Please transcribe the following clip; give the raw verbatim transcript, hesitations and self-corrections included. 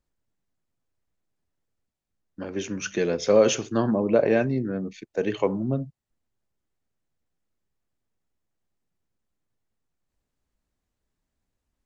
ما فيش مشكلة سواء شفناهم أو لأ، يعني في التاريخ عموما.